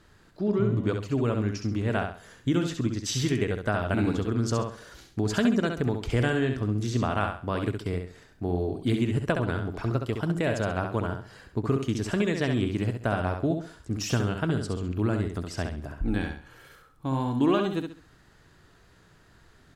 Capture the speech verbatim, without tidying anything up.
꿀을 몇 킬로그램을 준비해라 이런 식으로 이제 지시를 내렸다라는 음. 거죠. 그러면서 뭐 상인들한테 뭐 계란을 던지지 마라 막 이렇게 뭐 얘기를 했다거나 뭐 반갑게 환대하자라거나 뭐 그렇게 이제 상인회장이 얘기를 했다라고 좀 주장을 하면서 좀 논란이 됐던 기사입니다. 네, 어, 논란이 됐.